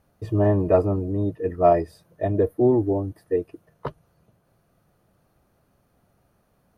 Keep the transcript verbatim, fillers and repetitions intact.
Wise man doesn't need advice, and a fool won't take it.